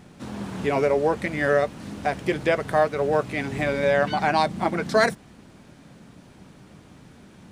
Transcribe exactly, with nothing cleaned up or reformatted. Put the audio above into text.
you know, that'll work in Europe. I have to get a debit card that'll work in here and there. And I, I'm going to try to